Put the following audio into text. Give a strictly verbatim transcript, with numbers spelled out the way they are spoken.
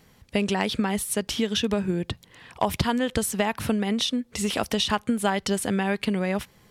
wenngleich meist satirisch überhöht. Oft handelt das Werk von Menschen, die sich auf der Schattenseite des American Way of